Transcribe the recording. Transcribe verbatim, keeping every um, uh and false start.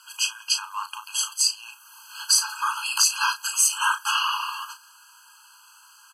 cercato di soție, sărmanul exilat, exilata.